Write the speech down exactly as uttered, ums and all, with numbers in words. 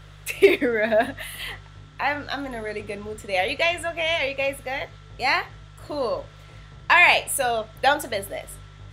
Tira, I'm, I'm in a really good mood today. Are you guys okay? Are you guys good? Yeah? Cool. All right, so down to business.